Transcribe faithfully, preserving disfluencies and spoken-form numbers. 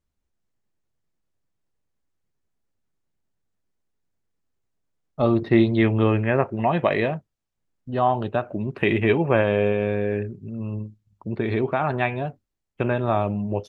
Ừ thì nhiều người người ta cũng nói vậy á, do người ta cũng thị hiểu về ừm, cũng thị hiểu khá là nhanh á, cho nên là một